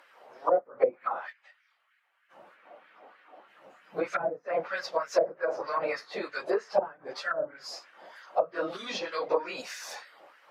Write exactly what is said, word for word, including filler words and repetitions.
reprobate mind. We find the same principle in Second Thessalonians two, but this time the terms of delusional belief